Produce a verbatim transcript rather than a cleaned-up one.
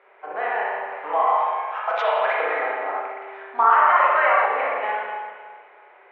咩？哇！阿莊唔係咁嘅人啊！馬家亦都有好人㗎。